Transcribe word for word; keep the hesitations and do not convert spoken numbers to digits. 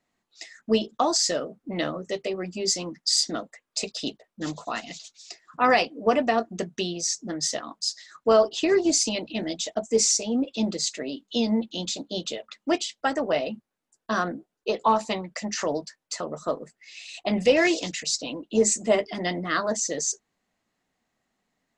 We also know that they were using smoke to keep them quiet. All right, what about the bees themselves? Well, here you see an image of this same industry in ancient Egypt, which, by the way, um, it often controlled Tel Rehov. And very interesting is that an analysis